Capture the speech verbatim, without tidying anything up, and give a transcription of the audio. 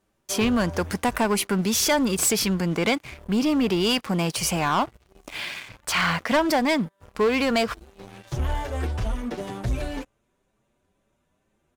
질문 또 부탁하고 싶은 미션 있으신 분들은 미리미리 보내주세요. 자, 그럼 저는 볼륨의